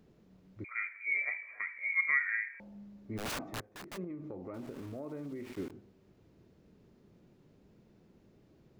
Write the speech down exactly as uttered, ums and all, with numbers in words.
We might have taken him for granted more than we should.